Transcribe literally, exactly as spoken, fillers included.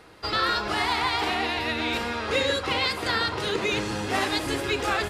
My way, you can't stop the beat. Ever since we first